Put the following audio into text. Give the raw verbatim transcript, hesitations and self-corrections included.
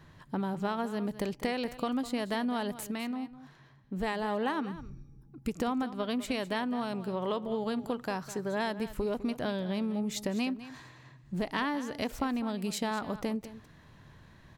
המעבר הזה מטלטל את כל מה שידענו על עצמנו ועל העולם. פתאום הדברים שידענו הם כבר לא ברורים כל כך, סדרי העדיפויות מתערערים ומשתנים, ואז איפה אני מרגישה אותנטית?